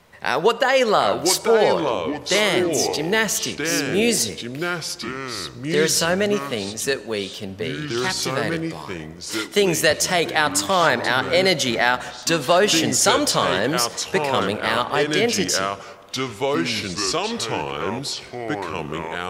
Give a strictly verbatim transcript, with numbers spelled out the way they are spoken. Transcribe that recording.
Uh, what they love, uh, what sport, they love, dance, sport, gymnastics, dance, music. Gymnastics, mm. music. There are so many things that we can be there captivated so by. Things that, things that take our time, our energy, our devotion, sometimes time, becoming our, our identity. Energy, our devotion, sometimes becoming our